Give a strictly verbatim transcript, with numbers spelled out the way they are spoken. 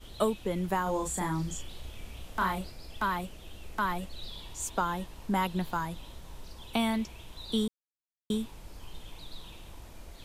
Open vowel sounds. I, I, I, spy, magnify. And